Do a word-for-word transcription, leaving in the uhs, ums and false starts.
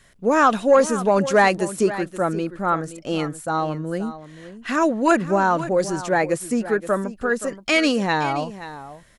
Wild horses wild won't horses drag the won't secret drag the from me, promised Anne solemnly. solemnly. How would How wild would horses wild drag horses a secret drag from a, a person, from a person anyhow? anyhow?